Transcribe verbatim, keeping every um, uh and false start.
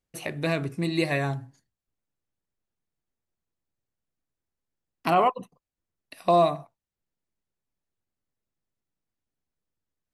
بتحبها بتميل ليها يعني. انا برضه. اه.